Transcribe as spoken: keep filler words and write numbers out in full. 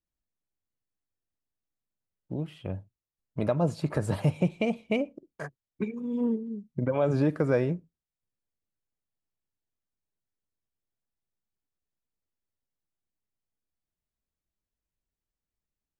Puxa, me dá umas dicas aí. Me dá umas dicas aí.